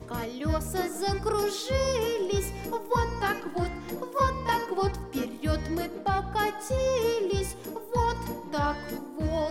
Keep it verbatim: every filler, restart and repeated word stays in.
Колеса закружились, вот так вот, вот так вот, вперед мы покатились, вот так вот.